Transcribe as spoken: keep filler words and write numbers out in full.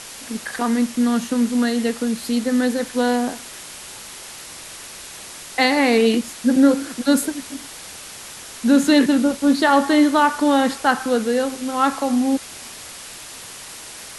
porque realmente nós somos uma ilha conhecida, mas é pela. É, é isso. No, no, ce- do centro do Funchal tens lá com a estátua dele, não há como